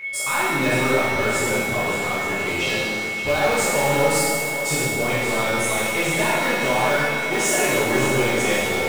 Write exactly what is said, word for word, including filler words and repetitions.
I'm never a person of public confrontation, but I was almost to the point where I was like, is that your daughter? You're setting a real good example.